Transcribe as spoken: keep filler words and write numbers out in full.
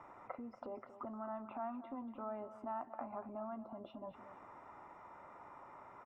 acoustics, then when I'm trying to enjoy a snack I have no intention of